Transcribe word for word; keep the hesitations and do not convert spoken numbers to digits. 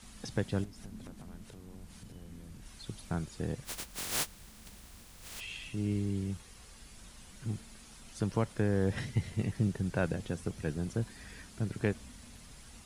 specialist în tratamentul de substanțe și sunt foarte încântat de această prezență, pentru că